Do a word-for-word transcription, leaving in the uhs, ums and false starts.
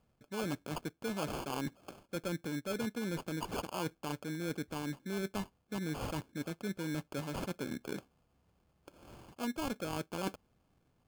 voimakkaasti tehostaan. Joten tunteiden tunnistamisessa auttaa, kun mietitään miltä ja missä mitäkin tunnetehossa tuntuu. On tärkeää, että